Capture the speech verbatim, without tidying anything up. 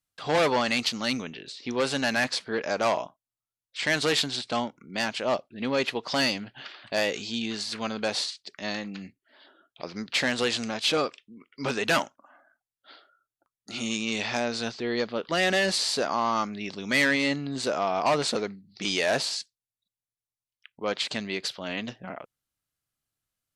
horrible in ancient languages. He wasn't an expert at all. Translations just don't match up. The New Age will claim that he's one of the best and the translations match up, but they don't. He has a theory of Atlantis, um, the Lumerians, uh, all this other B S, which can be explained.